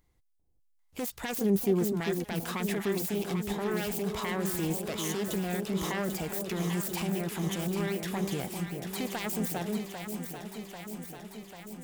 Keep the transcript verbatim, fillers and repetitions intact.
His presidency was marked by controversy and polarizing policies that shaped American politics during his tenure from January twentieth, two thousand seven